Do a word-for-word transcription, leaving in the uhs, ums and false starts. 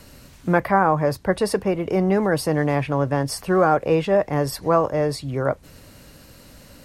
Macau has participated in numerous international events throughout Asia as well as Europe.